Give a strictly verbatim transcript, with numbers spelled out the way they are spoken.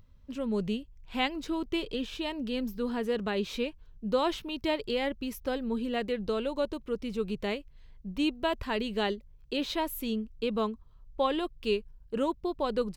Narendra Modi হ্যাংঝৌতে Asian games দুহাজার বাইশে দশ মিটার এয়ার পিস্তল মহিলাদের দলগত প্রতিযোগিতায় দিব্যা থাড়িগাল, এশা সিং এবং পলককে রৌপ্য পদক